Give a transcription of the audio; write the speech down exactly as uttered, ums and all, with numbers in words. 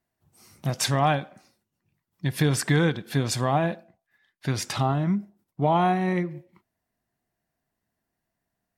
That's right. It feels good. It feels right. It feels time. Why